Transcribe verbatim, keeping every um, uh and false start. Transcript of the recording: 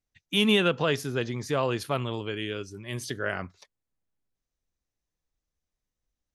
any of the places that you can see all these fun little videos and Instagram.